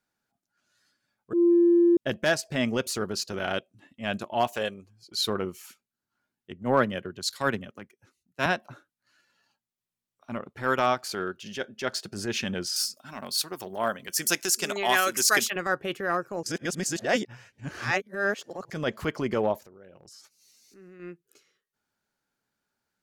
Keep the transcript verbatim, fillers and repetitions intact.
at best paying lip service to that and often sort of ignoring it or discarding it. Like that, I don't know, paradox or ju- juxtaposition is, I don't know, sort of alarming. It seems like this can you know, often, expression this can, of our patriarchal. I can like quickly go off the rails. Mm-hmm.